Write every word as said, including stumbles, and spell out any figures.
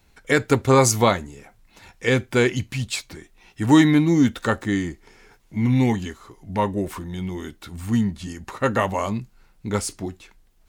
Это прозвание, это эпичеты. Его именуют, как и многих богов именуют в Индии, Бхагаван, Господь.